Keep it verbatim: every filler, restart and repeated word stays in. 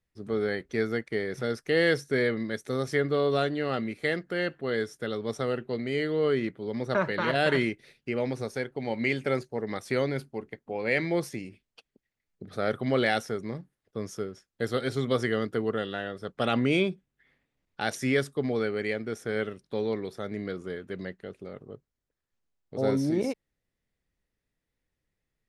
Pues de aquí es de que, ¿sabes qué? Este, me estás haciendo daño a mi gente, pues te las vas a ver conmigo y pues vamos a pelear y, y vamos a hacer como mil transformaciones porque podemos y pues a ver cómo le haces, ¿no? Entonces, eso, eso es básicamente Gurren Lagann. O sea, para mí, así es como deberían de ser todos los animes de, de mechas, la verdad. O sea, sí. Oye,